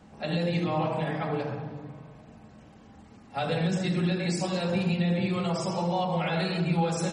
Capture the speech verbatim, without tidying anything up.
الذي باركنا حوله، هذا المسجد الذي صلى فيه نبينا صلى الله عليه وسلم